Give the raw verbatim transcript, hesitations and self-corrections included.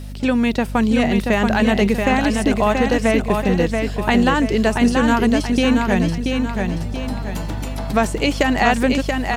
Kilometer von hier Kilometer entfernt von einer der gefährlichsten, der gefährlichsten Orte der Welt befindet. Ein Land, in das Missionare nicht gehen können. Was ich an Advent